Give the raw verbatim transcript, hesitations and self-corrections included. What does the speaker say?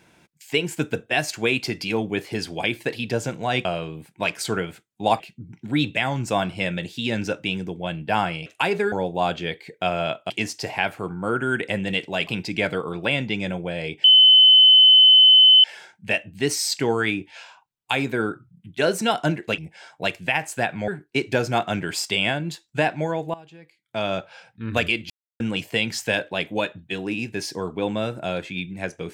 thinks that the best way to deal with his wife that he doesn't like, of like sort of Locke rebounds on him and he ends up being the one dying. Either moral logic uh, is to have her murdered and then it liking together or landing in a way that this story either does not under like like that's that more it does not understand that moral logic. Uh, mm-hmm. Like it genuinely thinks that like what Billy this or Wilma, uh, she has both